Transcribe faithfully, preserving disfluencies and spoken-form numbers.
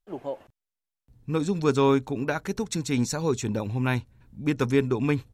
ủng hộ. Nội dung vừa rồi cũng đã kết thúc chương trình Xã hội chuyển động hôm nay. Biên tập viên Đỗ Minh,